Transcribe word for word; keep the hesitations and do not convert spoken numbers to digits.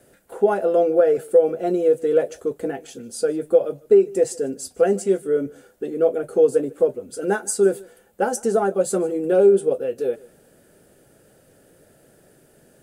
quite a long way from any of the electrical connections. So you've got a big distance, plenty of room that you're not going to cause any problems. And that's sort of, that's designed by someone who knows what they're doing.